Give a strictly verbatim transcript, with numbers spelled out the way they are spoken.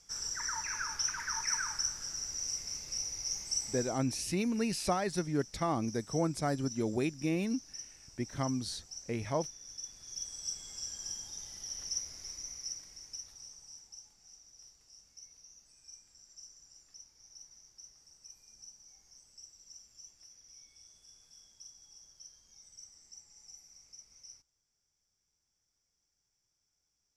That unseemly size of your tongue that coincides with your weight gain becomes a health.